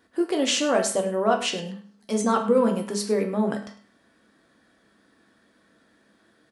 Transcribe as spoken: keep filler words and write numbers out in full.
Who can assure us that an eruption is not brewing at this very moment?